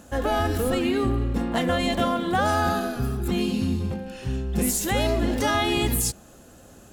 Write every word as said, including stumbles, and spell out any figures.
I burn for you, I know you don't love me. This flame will die, it's